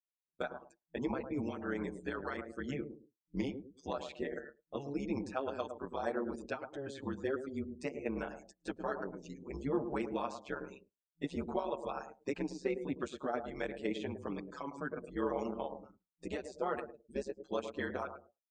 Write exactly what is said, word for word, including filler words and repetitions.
Fact, and you might be wondering if they're right for you. Meet PlushCare, a leading telehealth provider with doctors who are there for you day and night to partner with you in your weight loss journey. If you qualify, they can safely prescribe you medication from the comfort of your own home. To get started, visit plushcare dot com.